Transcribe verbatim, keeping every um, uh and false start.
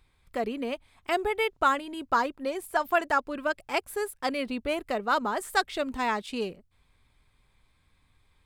કરીને એમ્બેડેડ પાણીની પાઈપને સફળતાપૂર્વક એક્સેસ અને રિપેર કરવામાં સક્ષમ થયા છીએ.